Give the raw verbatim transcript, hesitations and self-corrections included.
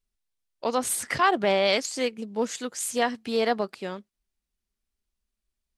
O da sıkar be. Sürekli boşluk siyah bir yere bakıyorsun.